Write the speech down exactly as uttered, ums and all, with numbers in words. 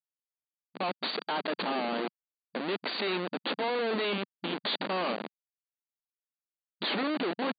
cups at a time. The mixing thoroughly each time. Through the wood